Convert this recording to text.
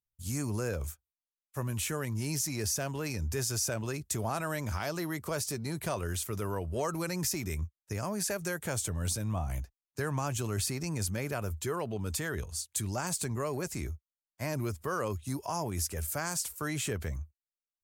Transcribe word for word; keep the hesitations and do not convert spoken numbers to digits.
you live. From ensuring easy assembly and disassembly to honoring highly requested new colors for their award-winning seating, they always have their customers in mind. Their modular seating is made out of durable materials to last and grow with you. And with Burrow, you always get fast, free shipping.